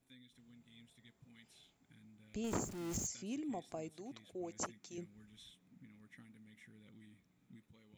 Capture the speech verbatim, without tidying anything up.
песни из фильма пойдут котики.